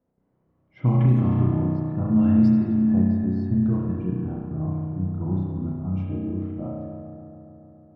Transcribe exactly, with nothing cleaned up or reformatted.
Shortly afterwards, Kelmer hastily takes his single-engine aircraft and goes on an unscheduled flight.